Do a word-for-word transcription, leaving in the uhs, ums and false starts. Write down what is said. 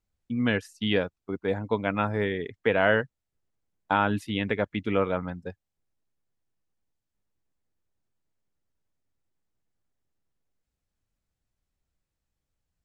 inmersiva, porque te dejan con ganas de esperar al siguiente capítulo realmente.